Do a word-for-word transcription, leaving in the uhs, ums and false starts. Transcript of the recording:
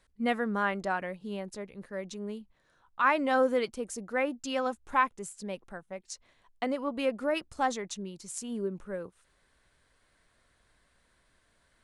"Never mind, daughter," he answered encouragingly. "I know that it takes a great deal of practice to make perfect, and it will be a great pleasure to me to see you improve."